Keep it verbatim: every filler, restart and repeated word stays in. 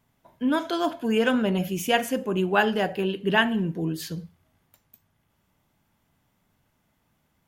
No todos pudieron beneficiarse por igual de aquel gran impulso.